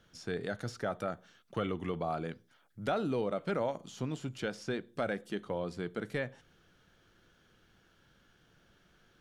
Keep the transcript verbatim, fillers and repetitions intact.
e a cascata quello globale. Da allora però sono successe parecchie cose, perché